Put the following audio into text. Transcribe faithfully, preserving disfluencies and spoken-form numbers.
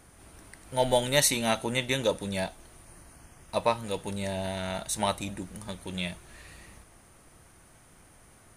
ngomongnya sih ngakunya dia nggak punya apa nggak punya semangat hidup, ngakunya